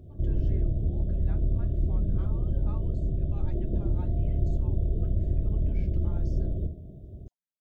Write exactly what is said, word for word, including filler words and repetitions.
Unter Géraud gelangt man von Arles aus über eine parallel zur Rhône führende Straße.